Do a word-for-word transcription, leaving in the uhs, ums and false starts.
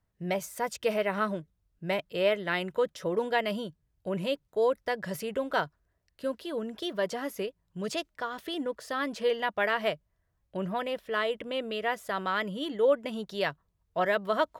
मैं सच कह रहा हूँ, मैं एयरलाइन को छोड़ूंगा नहीं, उन्हें कोर्ट तक घसीटूंगा, क्योंकि उनकी वजह से मुझे काफी नुकसान झेलना पड़ा है। उन्होंने फ्लाइट में मेरा सामान ही लोड नहीं किया और अब वह